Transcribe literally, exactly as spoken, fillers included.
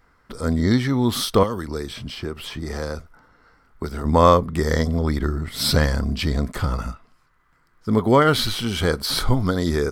unusual star relationships she had with her mob gang leader, Sam Giancana. The McGuire sisters had so many hits